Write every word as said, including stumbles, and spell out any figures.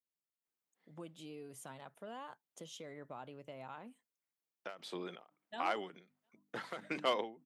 Would you sign up for that to share your body with A I? Absolutely not. I No? wouldn't. No.